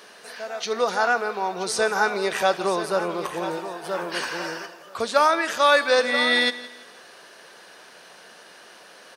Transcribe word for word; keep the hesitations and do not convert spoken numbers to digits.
جلو حرم امام حسین هم یه خط روزه رو بخونه. کجا میخوای بری؟